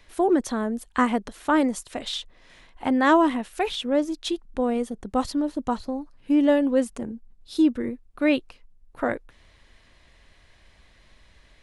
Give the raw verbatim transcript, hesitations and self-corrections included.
Former times I had the finest fish, and now I have fresh rosy-cheeked boys at the bottom of the bottle who learn wisdom, Hebrew, Greek, croak.